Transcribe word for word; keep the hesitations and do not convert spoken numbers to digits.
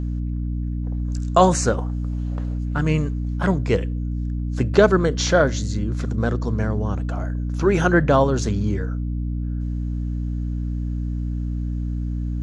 Also, I mean, I don't get it. The government charges you for the medical marijuana card, three hundred dollars a year.